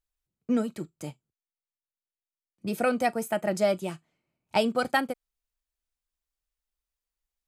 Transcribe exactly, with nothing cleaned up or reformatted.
Noi tutte. Di fronte a questa tragedia è importante